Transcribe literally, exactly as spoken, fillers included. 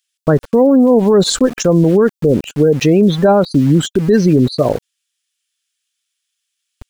by throwing over a switch on the workbench where James Darcy used to busy himself.